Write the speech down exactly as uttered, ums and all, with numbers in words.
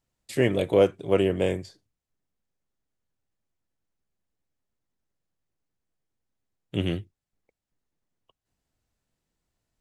Stream, like what what are your mains? Hmm.